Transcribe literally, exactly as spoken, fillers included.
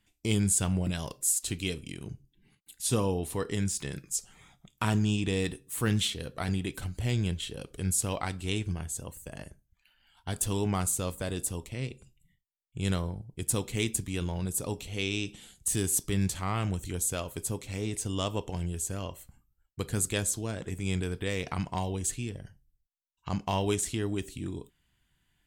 in someone else to give you. So for instance, I needed friendship. I needed companionship. And so I gave myself that. I told myself that it's okay. You know, it's okay to be alone. It's okay to spend time with yourself. It's okay to love upon yourself. Because guess what? At the end of the day, I'm always here. I'm always here with you.